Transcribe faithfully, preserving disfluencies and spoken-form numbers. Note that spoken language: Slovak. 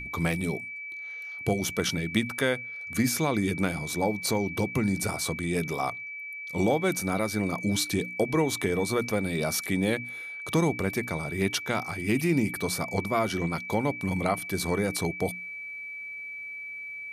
kmeňu. Po úspešnej bitke vyslali jedného z lovcov doplniť zásoby jedla. Lovec narazil na ústie obrovskej rozvetvenej jaskyne, ktorou pretekala riečka a jediný, kto sa odvážil na konopnom rafte s horiacou pochou,